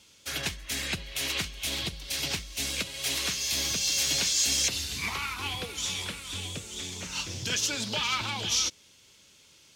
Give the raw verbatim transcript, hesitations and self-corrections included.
My house. This is my house.